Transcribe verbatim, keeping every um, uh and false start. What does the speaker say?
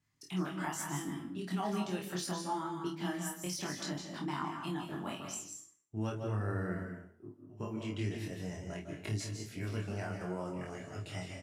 and repress them, you can only do it for so long because they start to come out in other ways. What were, what would you do to fit in? Like, because if you're looking out in the world and you're like, okay,